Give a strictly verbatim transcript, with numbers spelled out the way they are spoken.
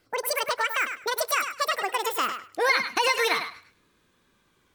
우리 집으로 데리고 왔어. 내가 직접 해장국 을 끓여줬어. 우와, 해장국이다.